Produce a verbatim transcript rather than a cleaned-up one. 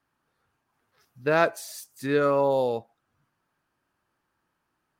that's still